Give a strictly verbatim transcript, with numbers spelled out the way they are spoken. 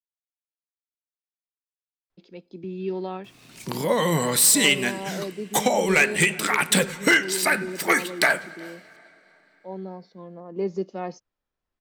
Ekmek gibi yiyorlar. Rosinen, Kohlenhydrate, Hülsenfrüchte. Ondan sonra lezzet versin